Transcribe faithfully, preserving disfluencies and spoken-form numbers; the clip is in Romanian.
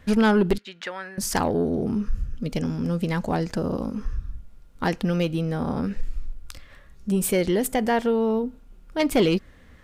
Jurnalul lui Bridget Jones sau, uite, nu, nu vine cu alt, alt nume din, din seriile astea, dar înțelegi.